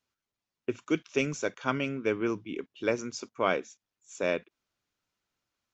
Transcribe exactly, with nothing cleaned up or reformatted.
"If good things are coming, there will be a pleasant surprise," said